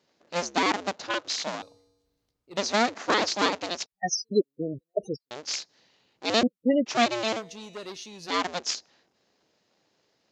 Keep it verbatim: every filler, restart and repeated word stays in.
is that of the topsoil. It is very Christ-like in its essence, and in penetrating energy that issues out of its